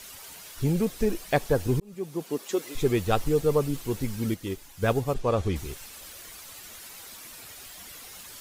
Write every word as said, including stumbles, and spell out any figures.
হিন্দুত্বের একটা গ্রহণযোগ্য প্রচ্ছদ হিসেবে জাতীয়তাবাদী প্রতীকগুলিকে ব্যবহার করা হইবে।